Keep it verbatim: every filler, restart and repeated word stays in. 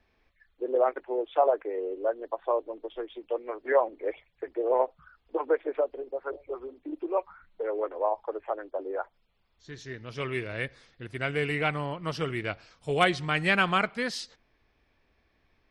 del Levante Fútbol Sala, que el año pasado tantos éxitos nos dio, aunque se quedó dos veces a treinta segundos de un título, pero bueno, vamos con esa mentalidad. Sí, sí, no se olvida, ¿eh? El final de Liga no, no se olvida. Jugáis mañana martes